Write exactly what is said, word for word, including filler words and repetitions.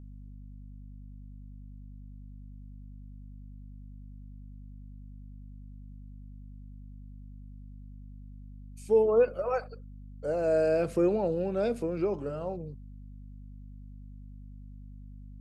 Foi, é, foi um a um, né? Foi um jogão.